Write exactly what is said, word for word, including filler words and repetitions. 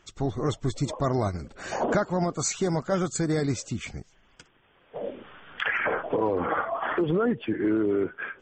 распустить парламент. Как вам эта схема кажется реалистичной? Знаете,